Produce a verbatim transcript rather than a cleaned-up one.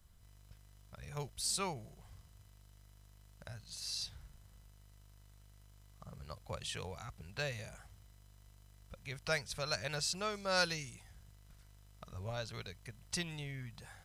I hope so. As I'm not quite sure what happened there. But give thanks for letting us know, Merly. Otherwise we would have continued